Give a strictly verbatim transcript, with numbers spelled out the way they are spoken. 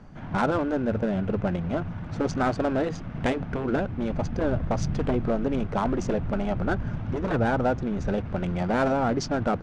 அதை வந்து இந்த இடத்துல என்ட்ரு பண்ணிங்க. ஸோ நான் சொன்ன மாதிரி டைப் டூவில் நீங்கள் ஃபஸ்ட்டு ஃபஸ்ட்டு டைப்பில் வந்து நீங்கள் காமெடி செலக்ட் பண்ணிங்க அப்படின்னா இதில் வேறு ஏதாச்சும் நீங்கள் செலக்ட் பண்ணிங்க. வேறு ஏதாவது அடிஷ்னல் டாபிக்